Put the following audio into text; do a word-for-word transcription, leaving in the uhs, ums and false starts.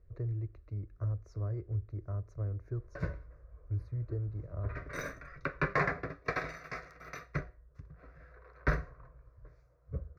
Norden liegt die A zwei und die A zweiundvierzig, im Süden die A